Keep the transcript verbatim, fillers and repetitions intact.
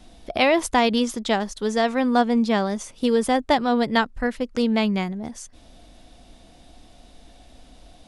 If Aristides the Just was ever in love and jealous, he was at that moment not perfectly magnanimous.